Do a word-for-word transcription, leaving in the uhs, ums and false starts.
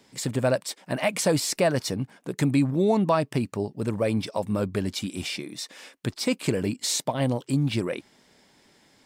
have developed an exoskeleton that can be worn by people with a range of mobility issues, particularly spinal injury.